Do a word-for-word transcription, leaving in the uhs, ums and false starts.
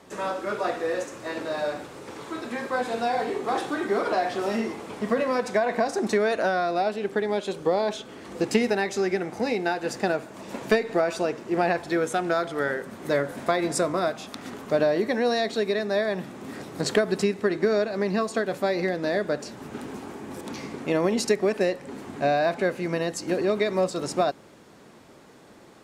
Mouth good like this, and uh, put the toothbrush in there, and you brush pretty good actually. You pretty much got accustomed to it. Uh, allows you to pretty much just brush the teeth and actually get them clean, not just kind of fake brush like you might have to do with some dogs where they're fighting so much. But uh, you can really actually get in there and, and scrub the teeth pretty good. I mean, he'll start to fight here and there, but you know, when you stick with it, uh, after a few minutes, you'll, you'll get most of the spots.